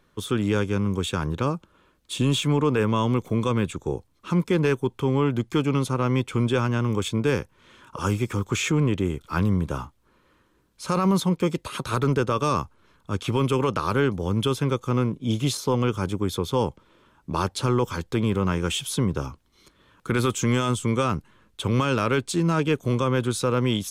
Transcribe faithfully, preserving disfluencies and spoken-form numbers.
것을 이야기하는 것이 아니라 진심으로 내 마음을 공감해주고 함께 내 고통을 느껴주는 사람이 존재하냐는 것인데 아 이게 결코 쉬운 일이 아닙니다. 사람은 성격이 다 다른 데다가 아, 기본적으로 나를 먼저 생각하는 이기성을 가지고 있어서 마찰로 갈등이 일어나기가 쉽습니다. 그래서 중요한 순간 정말 나를 진하게 공감해 줄 사람이